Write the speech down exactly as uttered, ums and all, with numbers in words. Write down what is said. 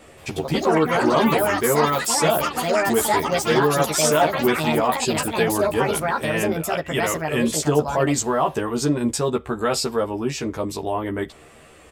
Well, people were grumbling. They were upset with things. They were upset with the options that they were given. And, you know, and still parties were out there. It wasn't until the Progressive Revolution comes along and makes